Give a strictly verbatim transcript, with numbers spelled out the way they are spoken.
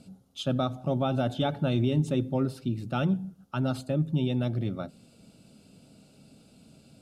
Trzeba wprowadzać jak najwięcej polskich zdań, a następnie je nagrywać.